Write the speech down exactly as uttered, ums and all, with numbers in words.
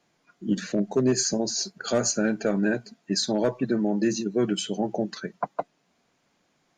Ils font connaissance grâce à Internet et sont rapidement désireux de se rencontrer.